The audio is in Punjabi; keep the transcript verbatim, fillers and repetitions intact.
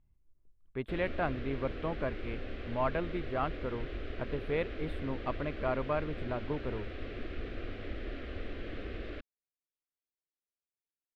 ਪਿਛਲੇ ਢੰਗ ਦੀ ਵਰਤੋਂ ਕਰਕੇ ਮਾਡਲ ਦੀ ਜਾਂਚ ਕਰੋ ਅਤੇ ਫਿਰ ਇਸ ਨੂੰ ਆਪਣੇ ਕਾਰੋਬਾਰ ਵਿੱਚ ਲਾਗੂ ਕਰੋ।